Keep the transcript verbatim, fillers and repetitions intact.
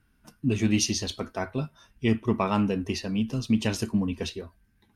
de judicis espectacle i propaganda antisemita als mitjans de comunicació.